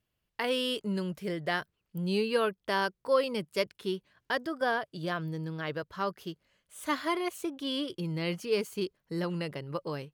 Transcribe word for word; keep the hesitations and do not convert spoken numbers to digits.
ꯑꯩ ꯅꯨꯡꯊꯤꯜꯗ ꯅ꯭ꯌꯨ ꯌꯣꯔꯛꯇ ꯀꯣꯏꯅ ꯆꯠꯈꯤ ꯑꯗꯨꯒ ꯌꯥꯝꯅ ꯅꯨꯡꯉꯥꯏꯕ ꯐꯥꯎꯈꯤ꯫ ꯁꯍꯔ ꯑꯁꯤꯒꯤ ꯏꯅꯔꯖꯤ ꯑꯁꯤ ꯂꯧꯅꯒꯟꯕ ꯑꯣꯏ꯫